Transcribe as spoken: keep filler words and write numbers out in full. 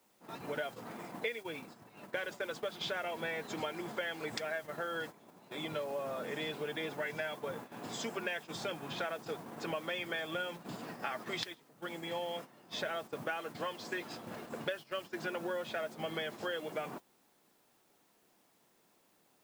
whatever. Anyways, got to send a special shout out, man, to my new family. If y'all haven't heard, you know, uh, it is what it is right now, but Supernatural Symbol. Shout out to, to my main man, Lim. I appreciate you for bringing me on. Shout out to Valor Drumsticks, the best drumsticks in the world. Shout out to my man, Fred with Valor.